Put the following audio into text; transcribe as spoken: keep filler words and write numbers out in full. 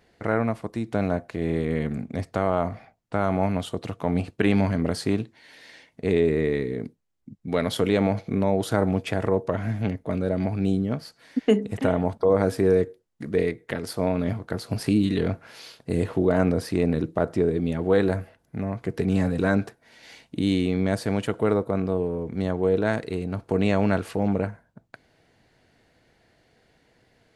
agarrar una fotito en la que estaba, estábamos nosotros con mis primos en Brasil. Eh, bueno, solíamos no usar mucha ropa cuando éramos niños. Estábamos todos así de, de calzones o calzoncillos, eh, jugando así en el patio de mi abuela, ¿no? Que tenía adelante. Y me hace mucho acuerdo cuando mi abuela eh, nos ponía una alfombra